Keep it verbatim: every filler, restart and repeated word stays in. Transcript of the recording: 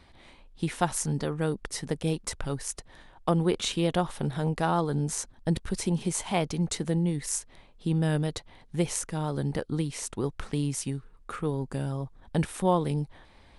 He fastened a rope to the gate-post, on which he had often hung garlands, and putting his head into the noose, he murmured, "This garland at least will please you, cruel girl," and falling,